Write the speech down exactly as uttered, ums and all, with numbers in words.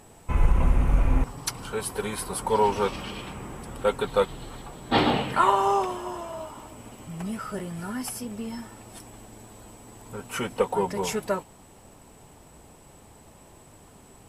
шесть триста, скоро уже так и так. Ни хрена себе. Что это такое это было? Что так?